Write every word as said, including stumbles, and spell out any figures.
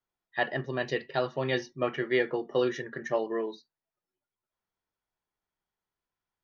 had implemented California's motor vehicle pollution control rules.